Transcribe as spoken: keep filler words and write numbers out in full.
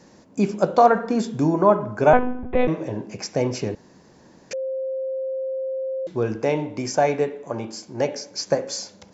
If authorities do not grant them an extension, will then decide on its next steps.